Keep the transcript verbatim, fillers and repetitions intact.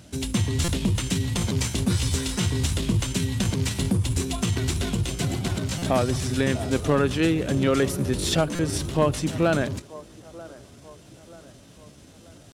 Hi, this is Liam from The Prodigy, and you're listening to Chaka's Party Planet.